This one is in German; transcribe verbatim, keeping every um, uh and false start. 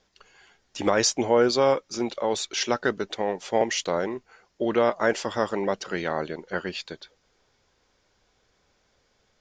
Die meisten Häuser sind aus Schlackebeton-Formstein oder einfacheren Materialien errichtet.